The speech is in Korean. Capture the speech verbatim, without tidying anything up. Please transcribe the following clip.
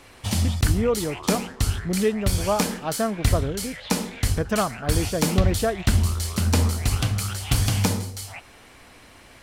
십이월이었죠. 문재인 정부가 아세안 국가들 베트남, 말레이시아, 인도네시아